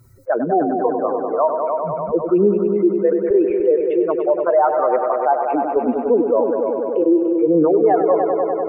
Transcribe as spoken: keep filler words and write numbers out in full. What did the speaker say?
Perché al mondo no? E quindi per crescerci non può fare altro che passarci il suo vissuto e, e noi allora